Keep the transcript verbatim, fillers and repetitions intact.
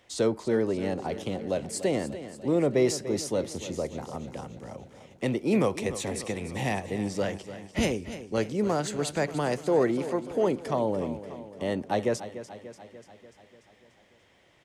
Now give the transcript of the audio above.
so clearly in, I can't let it stand. Luna basically slips and she's like, nah, I'm done, bro. And the emo kid starts getting mad and he's like, hey, like you must respect my authority for point calling. And I guess